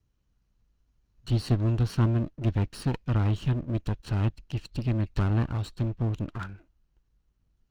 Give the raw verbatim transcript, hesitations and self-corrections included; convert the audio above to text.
Diese wundersamen Gewächse reichern mit der Zeit giftige Metalle aus dem Boden an.